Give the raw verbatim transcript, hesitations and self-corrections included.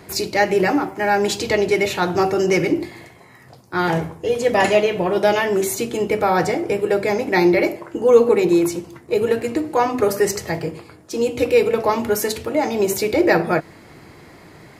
মিষ্টিটা দিলাম, আপনারা মিষ্টিটা নিজেদের স্বাদ মতন দেবেন। আর এই যে বাজারে বড় দানার মিষ্টি কিনতে পাওয়া যায়, এগুলোকে আমি গ্রাইন্ডারে গুঁড়ো করে নিয়েছি। এগুলো কিন্তু কম প্রসেসড থাকে, চিনির থেকে এগুলো কম প্রসেসড বলে আমি মিষ্টিটাই ব্যবহার